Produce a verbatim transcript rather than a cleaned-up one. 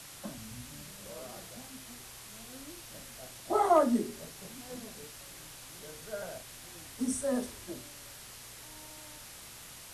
Where are you? He said,